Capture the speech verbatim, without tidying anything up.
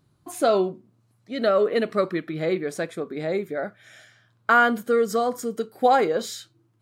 Also, you know, inappropriate behavior, sexual behavior. And there's also the quiet